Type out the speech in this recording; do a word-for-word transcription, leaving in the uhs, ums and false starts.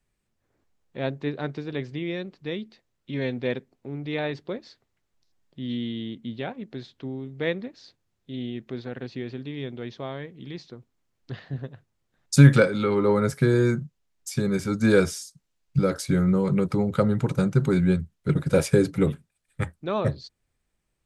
eh, antes, antes del ex dividend date y vender un día después y, y ya, y pues tú vendes y pues recibes el dividendo ahí suave y listo. Sí, claro, lo, lo bueno es que si en esos días la acción no, no tuvo un cambio importante, pues bien, pero que tal se desplome. No,